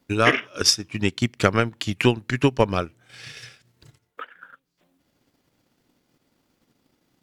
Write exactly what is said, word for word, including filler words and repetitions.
Là, c'est une équipe quand même qui tourne plutôt pas mal.